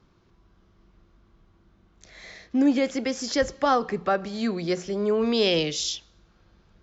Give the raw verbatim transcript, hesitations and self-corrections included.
ну я тебя сейчас палкой побью если не умеешь